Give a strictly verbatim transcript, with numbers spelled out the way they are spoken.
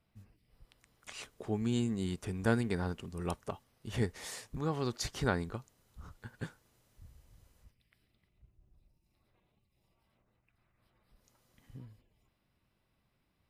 고민이 된다는 게 나는 좀 놀랍다. 이게 누가 봐도 치킨 아닌가?